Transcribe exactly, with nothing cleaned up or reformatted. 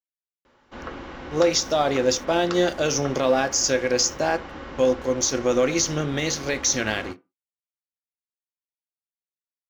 La història d'Espanya és un relat segrestat pel conservadorisme més reaccionari.